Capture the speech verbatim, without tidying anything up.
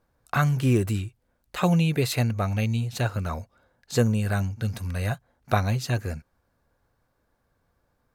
आं गियो दि थावनि बेसेन बांनायनि जाहोनाव जोंनि रां दोनथुमनाया बाङाइ जागोन।